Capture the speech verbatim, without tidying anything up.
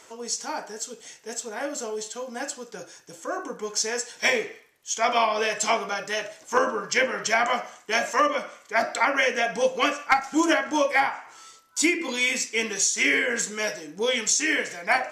always taught. That's what that's what I was always told, and that's what the, the Ferber book says. Hey, stop all that talk about that Ferber jibber jabber. That Ferber, that, I read that book once. I threw that book out. He believes in the Sears method. William Sears. Now that